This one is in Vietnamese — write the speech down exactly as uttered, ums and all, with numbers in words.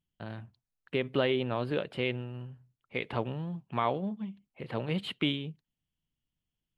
À, gameplay nó dựa trên hệ thống máu, ấy, hệ thống hát pê.